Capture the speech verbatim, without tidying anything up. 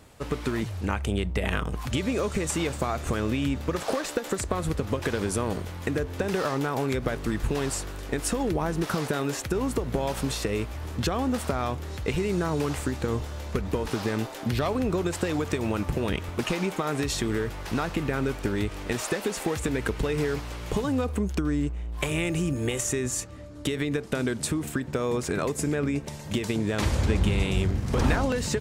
up a three, knocking it down, giving O K C a five point lead. But of course Steph responds with a bucket of his own, and the Thunder are now only up by three points until Wiseman comes down and steals the ball from Shea, drawing the foul and hitting now one free throw, put both of them, drawing Golden State within one point. But K D finds his shooter, knocking down the three, and Steph is forced to make a play here, pulling up from three, and he misses, giving the Thunder two free throws and ultimately giving them the game. But now let's shift